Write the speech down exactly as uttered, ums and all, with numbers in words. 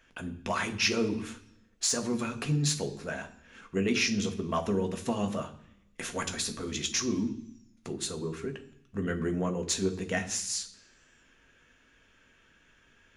And by Jove, several of our kinsfolk there, relations of the mother or the father, if what I suppose is true, thought Sir Wilfrid, remembering one or two of the guests.